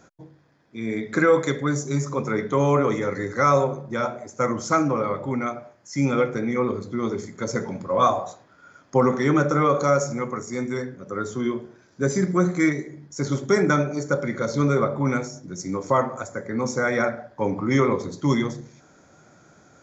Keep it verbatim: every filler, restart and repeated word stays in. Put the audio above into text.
Eh, creo que pues es contradictorio y arriesgado ya estar usando la vacuna sin haber tenido los estudios de eficacia comprobados. Por lo que yo me atrevo acá, señor presidente, a través suyo, decir pues que se suspendan esta aplicación de vacunas de Sinopharm hasta que no se haya concluido los estudios